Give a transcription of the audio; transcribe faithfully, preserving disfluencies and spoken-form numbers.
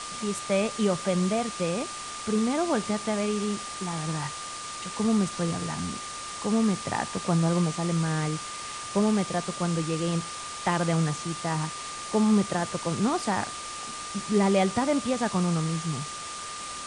dijiste y ofenderte, primero volteate a ver y di, la verdad, yo cómo me estoy hablando, cómo me trato cuando algo me sale mal, cómo me trato cuando llegué tarde a una cita, cómo me trato con... No, o sea, la lealtad empieza con uno mismo.